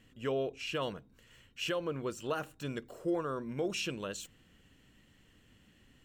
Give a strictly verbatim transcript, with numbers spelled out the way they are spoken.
Joel Shellman. Shellman was left in the corner motionless.